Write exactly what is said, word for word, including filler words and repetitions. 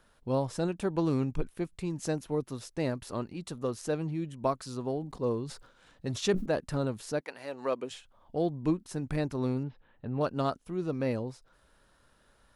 Well, Senator Balloon put fifteen cents worth of stamps on each of those seven huge boxes of old clothes and shipped that ton of second-hand rubbish, old boots and pantaloons and whatnot through the mails.